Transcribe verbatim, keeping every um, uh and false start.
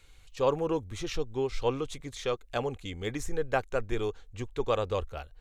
চর্মরোগ বিশেষজ্ঞ, শল্যচিকিৎসক এমনকি মেডিসিনের ডাক্তারদেরও যুক্ত করা দরকার